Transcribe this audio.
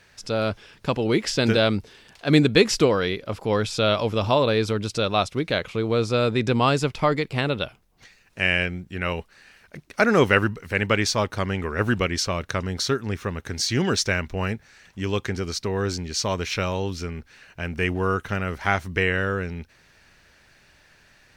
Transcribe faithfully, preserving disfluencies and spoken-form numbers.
A uh, couple of weeks, and um, I mean the big story, of course, uh, over the holidays, or just uh, last week actually, was uh, the demise of Target Canada. And you know, I, I don't know if every if anybody saw it coming or everybody saw it coming. Certainly, from a consumer standpoint, you look into the stores and you saw the shelves, and and they were kind of half bare, and